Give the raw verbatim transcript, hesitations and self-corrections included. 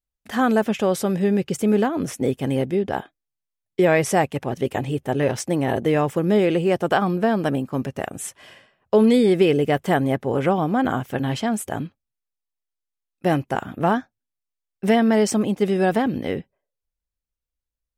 Det handlar förstås om hur mycket stimulans ni kan erbjuda. Jag är säker på att vi kan hitta lösningar där jag får möjlighet att använda min kompetens. Om ni är villiga att tänja på ramarna för den här tjänsten. Vänta, va? Vem är det som intervjuar vem nu?